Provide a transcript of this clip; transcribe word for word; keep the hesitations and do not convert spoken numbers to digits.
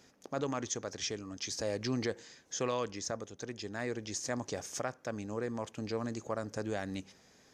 Ma Don Maurizio Patriciello non ci sta e aggiunge: solo oggi, sabato tre gennaio, registriamo che a Fratta Minore è morto un giovane di quarantadue anni.